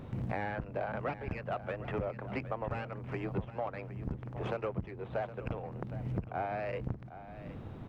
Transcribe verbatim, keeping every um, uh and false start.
and uh, wrapping it up into a complete memorandum for you this morning to send over to you this afternoon. I... I